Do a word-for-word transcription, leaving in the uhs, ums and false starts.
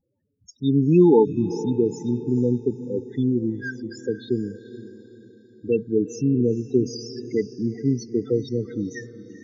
In view of this, C D A S implemented a few restrictions that will see medicals get increased professional fees.